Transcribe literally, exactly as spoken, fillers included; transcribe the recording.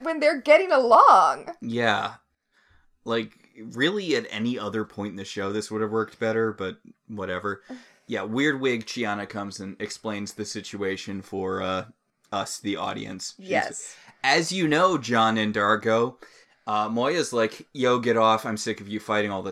when they're getting along. Yeah. Like, really, at any other point in the show, this would have worked better, but whatever. Yeah, Weirdwig Chiana comes and explains the situation for uh, us, the audience. She's, yes. As you know, John and Dargo, uh, Moya's like, yo, get off, I'm sick of you fighting all the